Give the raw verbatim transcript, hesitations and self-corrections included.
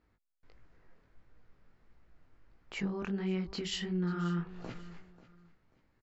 черная тишина